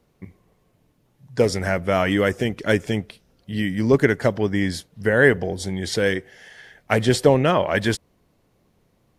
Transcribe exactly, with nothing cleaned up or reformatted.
doesn't have value. I think I think you, you look at a couple of these variables and you say, I just don't know. I just